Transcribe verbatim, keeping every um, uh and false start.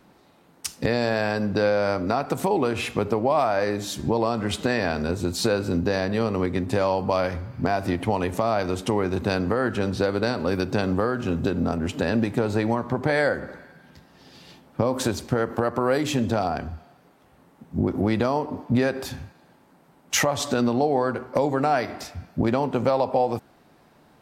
And uh, not the foolish, but the wise will understand, as it says in Daniel, and we can tell by Matthew twenty-five, the story of the ten virgins. Evidently, the ten virgins didn't understand because they weren't prepared. Folks, it's pre- preparation time. We, we don't get trust in the Lord overnight. We don't develop all the